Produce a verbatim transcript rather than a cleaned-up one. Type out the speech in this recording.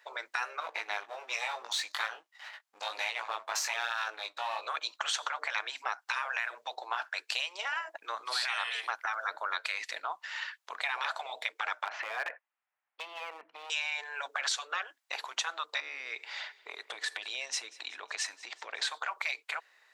comentando en algún video musical donde ellos van paseando y todo, ¿no? Incluso creo que la misma tabla era un poco más pequeña, no, no era la misma tabla con la que este, ¿no? Porque era más como que para pasear. Y en, y en lo personal, escuchándote eh, tu experiencia y, y lo que sentís por eso, creo que creo